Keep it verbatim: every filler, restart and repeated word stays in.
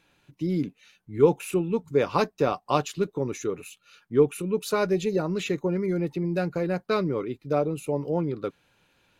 değil, yoksulluk ve hatta açlık konuşuyoruz. Yoksulluk sadece yanlış ekonomi yönetiminden kaynaklanmıyor. İktidarın son on yılda